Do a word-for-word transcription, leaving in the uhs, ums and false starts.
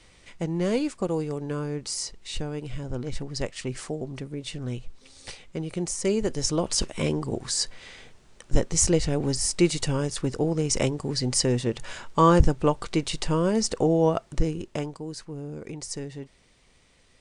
And now you've got all your nodes showing how the letter was actually formed originally. And you can see that there's lots of angles, that this letter was digitized with all these angles inserted, either block digitized or the angles were inserted